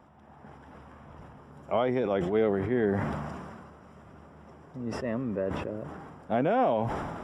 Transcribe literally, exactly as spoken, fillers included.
Oh, I hit like way over here. You say I'm a bad shot. I know.